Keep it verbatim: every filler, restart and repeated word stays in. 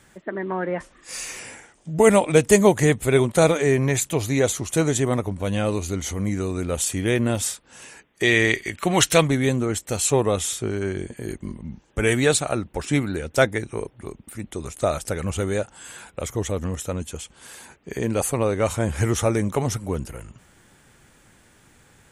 esa memoria. Bueno, le tengo que preguntar, en estos días ustedes llevan acompañados del sonido de las sirenas, eh, ¿cómo están viviendo estas horas eh, eh, previas al posible ataque? Todo, todo, en fin, todo está, hasta que no se vea, las cosas no están hechas. En la zona de Gaza, en Jerusalén, ¿cómo se encuentran?